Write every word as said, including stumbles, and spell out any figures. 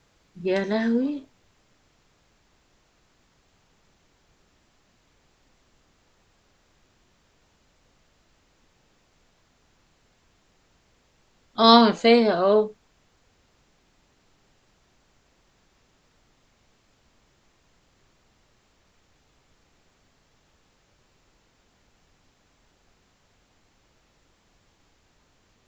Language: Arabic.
يا لهوي. اه عارفاها اه.